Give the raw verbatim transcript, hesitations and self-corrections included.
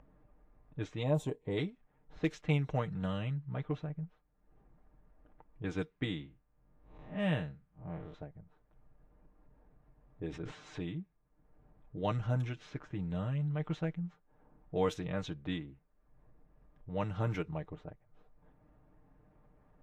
Is the answer A, sixteen point nine microseconds? Is it B, ten microseconds? Is it C, one hundred sixty-nine microseconds? Or is the answer D, one hundred microseconds?